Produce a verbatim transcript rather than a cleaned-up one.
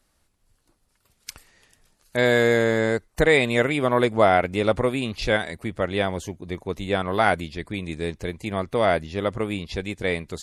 Eh, treni, arrivano le guardie, la provincia, e qui parliamo su, del quotidiano L'Adige, quindi del Trentino Alto Adige, la provincia di Trento